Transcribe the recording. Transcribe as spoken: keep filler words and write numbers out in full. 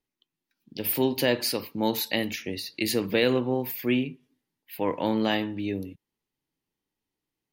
The full text of most entries is available free for online viewing.